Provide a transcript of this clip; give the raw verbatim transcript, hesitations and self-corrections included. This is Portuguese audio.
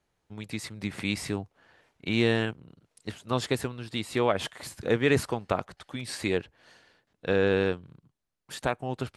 muitíssimo difícil e eh, nós esquecemos disso. Eu acho que se- haver esse contacto, conhecer, eh, estar com outras